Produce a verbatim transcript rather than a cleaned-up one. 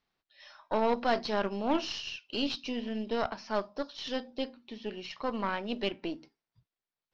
Ооба Жармуш иш жүзүндө асфальттык сюжеттик түзүлүшкө маани бербейт.